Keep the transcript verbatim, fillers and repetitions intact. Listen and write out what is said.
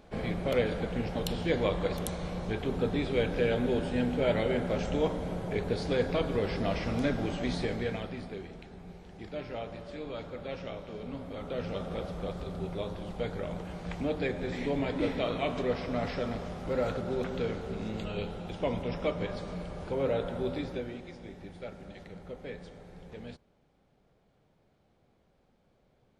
Ir pareizi, ka viņš nav tas vieglākais, bet tur, kad izvērtējām, lūdzu ņemt vērā vienkārši to, ka slēgt apdrošināšana nebūs visiem vienādi izdevīgi. Ir dažādi cilvēki ar dažādu, nu, ar dažādu, kāds, kāds tas būtu Latvijas background. Noteikti es domāju, ka tā apdrošināšana varētu būt, es pamatošu kāpēc, ka varētu būt izdevīgi izglītības darbiniekiem. Kāpēc? Ja mēs